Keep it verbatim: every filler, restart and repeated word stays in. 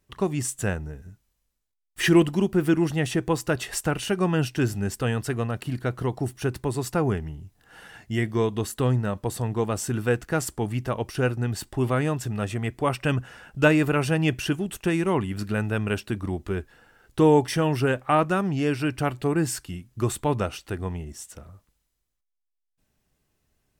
początkowi sceny. Wśród grupy wyróżnia się postać starszego mężczyzny stojącego na kilka kroków przed pozostałymi. Jego dostojna, posągowa sylwetka, spowita obszernym, spływającym na ziemię płaszczem, daje wrażenie przywódczej roli względem reszty grupy. To książę Adam Jerzy Czartoryski, gospodarz tego miejsca.